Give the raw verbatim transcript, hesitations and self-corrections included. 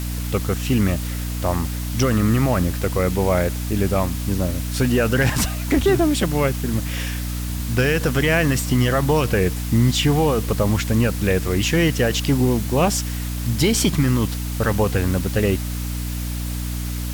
Только в фильме там Джонни Мнемоник такое бывает. Или там, не знаю, Судья Дред. Какие там еще бывают фильмы? Да это в реальности не работает. Ничего, потому что нет для этого. Еще эти очки Google Glass десять минут работали на батарейке.